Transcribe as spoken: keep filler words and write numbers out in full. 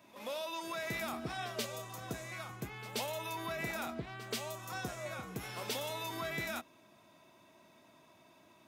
I'm all the way up. All the way up. I'm all the way up.